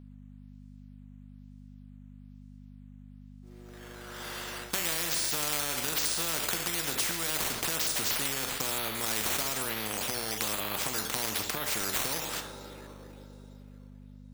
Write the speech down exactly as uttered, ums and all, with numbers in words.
Hey guys, uh, this uh, could be the true acid test to see if uh, my soldering will hold uh, one hundred pounds of pressure or so.